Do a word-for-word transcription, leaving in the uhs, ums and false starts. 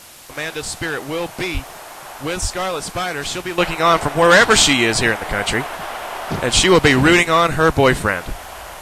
Amanda's spirit will be with Scarlet Spider. She'll be looking on from wherever she is here in the country, and she will be rooting on her boyfriend.